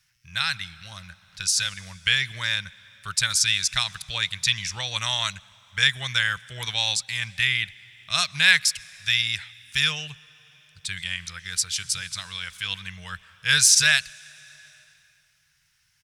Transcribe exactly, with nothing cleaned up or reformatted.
ninety-one to seventy-one. Big win for Tennessee as conference play continues rolling on. Big one there for the Vols indeed. Up next, the field, the two games, I guess I should say, it's not really a field anymore, is set